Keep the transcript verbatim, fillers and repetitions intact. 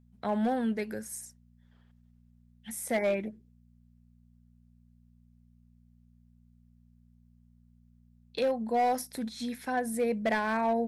Almôndegas? Sério. Eu gosto de fazer brau,